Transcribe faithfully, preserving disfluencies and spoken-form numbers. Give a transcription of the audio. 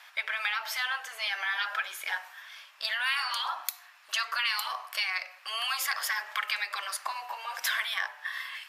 Mi primera opción antes de llamar a la policía. Y luego, yo creo que muy... O sea, porque me conozco cómo actuaría.